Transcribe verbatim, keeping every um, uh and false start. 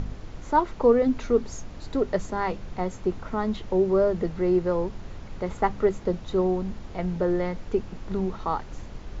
South Korean troops stood aside as they crunched over the gravel that separates the zone and ballistic blue huts.